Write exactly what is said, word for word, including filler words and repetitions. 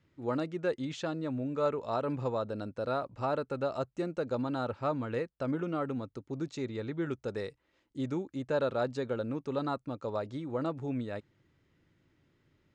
ಒಣಗಿದ ಈಶಾನ್ಯ ಮುಂಗಾರು ಆರಂಭವಾದ ನಂತರ, ಭಾರತದ ಅತ್ಯಂತ ಗಮನಾರ್ಹ ಮಳೆ ತಮಿಳುನಾಡು ಮತ್ತು ಪುದುಚೇರಿಯಲ್ಲಿ ಬೀಳುತ್ತದೆ, ಇದು ಇತರ ರಾಜ್ಯಗಳನ್ನು ತುಲನಾತ್ಮಕವಾಗಿ ಒಣ ಭೂಮಿಯಾಗಿ ಪರಿಗಣಿಸುತ್ತದೆ.